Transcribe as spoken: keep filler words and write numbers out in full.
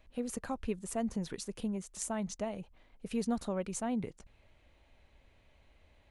Here is a copy of the sentence which the king is to sign today, if he has not already signed it.